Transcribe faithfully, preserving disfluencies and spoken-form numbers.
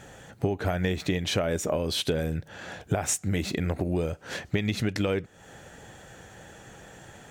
Wo kann ich den Scheiß ausstellen? Lasst mich in Ruhe. Bin ich mit Leuten...